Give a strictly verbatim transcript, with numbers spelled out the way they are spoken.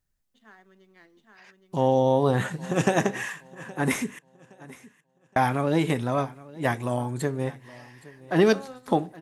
ชายมันยังไงชายมันยังโอ้ไงเหมือนอันนี้การเราเอ้ยเห็นแล้วแบบอยากลองใช่ไหมอันนี้มันผม